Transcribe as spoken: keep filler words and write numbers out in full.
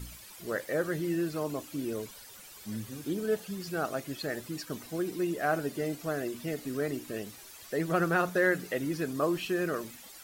wherever he is on the field, mm-hmm. even if he's not, like you're saying, if he's completely out of the game plan and he can't do anything, they run him out there and he's in motion or